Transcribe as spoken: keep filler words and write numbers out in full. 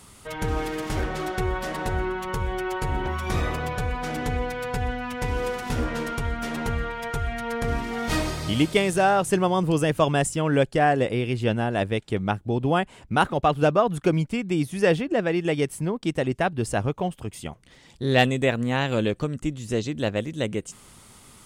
Il est quinze heures, c'est le moment de vos informations locales et régionales avec Marc Baudouin. Marc, on parle tout d'abord du comité des usagers de la vallée de la Gatineau qui est à l'étape de sa reconstruction. L'année dernière, le comité d'usagers de la vallée de la Gatineau